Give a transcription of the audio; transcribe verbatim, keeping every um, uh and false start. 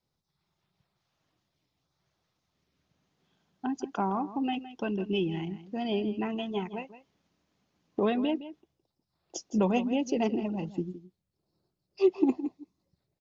À, chị có, hôm nay tuần được nghỉ này, cho nên đang nghe nhạc đấy. Đố em biết, đố em biết chị đang nghe bài gì?